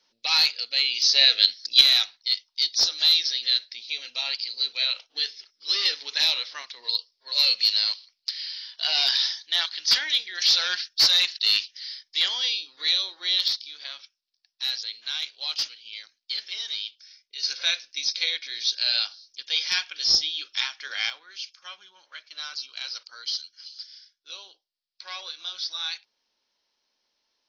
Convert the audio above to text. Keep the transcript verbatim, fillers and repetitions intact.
bite of eighty-seven. Yeah, it, it's amazing that the human body can live out with live without a frontal lobe, you know. Uh, now, concerning your surf safety, the only real risk you have as a night watchman here, if any, is the fact that these characters, uh, if they happen to see you after hours, probably won't recognize you as a person. They'll probably most likely